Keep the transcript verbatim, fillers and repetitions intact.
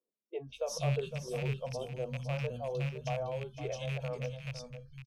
in some other fields, among them climatology, biology, and economics.